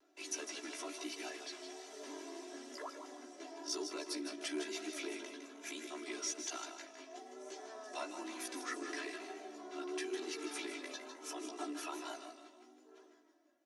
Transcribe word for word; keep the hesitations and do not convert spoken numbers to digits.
Gleichzeitig mit Feuchtigkeit. So bleibt sie natürlich gepflegt, wie am ersten Tag. Palmolive Duschcreme, natürlich gepflegt, von Anfang an.